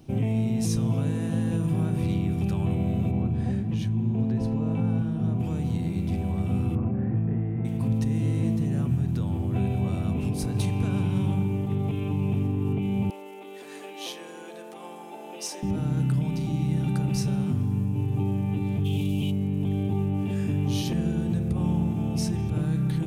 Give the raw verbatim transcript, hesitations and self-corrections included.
Nuit sans rêve à vivre dans l'ombre, jour d'espoir à broyer du noir, écouter tes larmes dans le noir, pour ça tu pars. Je ne pensais pas grandir comme ça. Je ne pensais pas que